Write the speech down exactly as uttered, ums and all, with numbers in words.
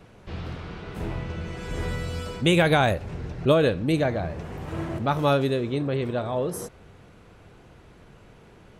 Mega geil. Leute, mega geil. Wir machen mal wieder, wir gehen mal hier wieder raus.